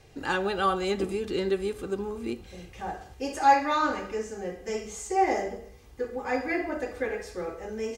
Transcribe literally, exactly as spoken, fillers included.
I went on the interview to interview for the movie. And cut. It's ironic, isn't it? They said, that I read what the critics wrote, and they